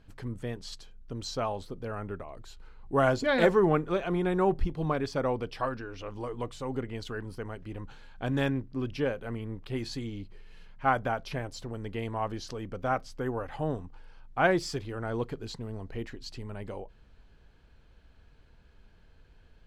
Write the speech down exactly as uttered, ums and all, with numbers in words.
convinced themselves that they're underdogs. Whereas yeah, yeah. everyone, I mean, I know people might have said, oh, the Chargers have lo- looked so good against the Ravens, they might beat them. And then legit, I mean, K C had that chance to win the game, obviously, but that's they were at home. I sit here and I look at this New England Patriots team and I go,